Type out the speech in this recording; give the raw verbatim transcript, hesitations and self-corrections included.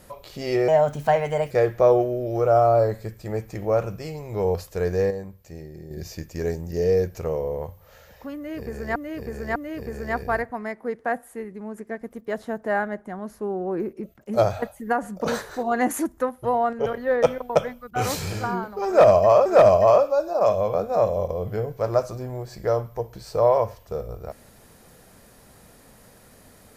occhi e... o ti fai vedere che hai paura e che ti metti guardingo, stridenti, si tira indietro. Quindi bisogna, quindi e, bisogna, quindi bisogna e... fare come quei pezzi di musica che ti piace a te, mettiamo su i, i, i ah. pezzi da sbruffone sottofondo. Io, io vengo da Rossano. Ma no, no, ma no, ma no, abbiamo parlato di musica un po' più soft. Dai.